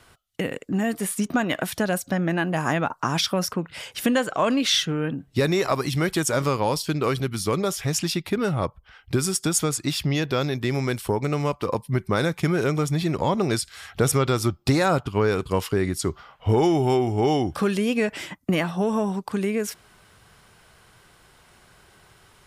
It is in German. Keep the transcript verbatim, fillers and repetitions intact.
äh, ne, das sieht man ja öfter, dass bei Männern der halbe Arsch rausguckt. Ich finde das auch nicht schön. Ja, nee, aber ich möchte jetzt einfach rausfinden, ob ich eine besonders hässliche Kimme habe. Das ist das, was ich mir dann in dem Moment vorgenommen habe, ob mit meiner Kimme irgendwas nicht in Ordnung ist. Dass man da so der drauf reagiert, so ho, ho, ho. Kollege, nee, ho, ho, ho, Kollege ist